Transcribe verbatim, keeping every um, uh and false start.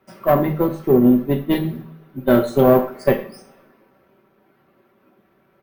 comical stories within the Zork setting.